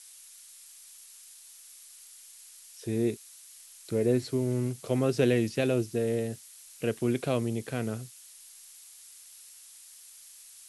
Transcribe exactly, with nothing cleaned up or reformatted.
Sí, tú eres un, ¿cómo se le dice a los de República Dominicana?